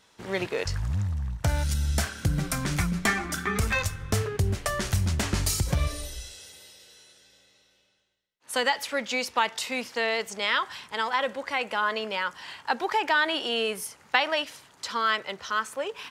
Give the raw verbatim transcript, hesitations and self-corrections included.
Really good. So that's reduced by two thirds now, and I'll add a bouquet garni now. A bouquet garni is bay leaf, thyme and parsley,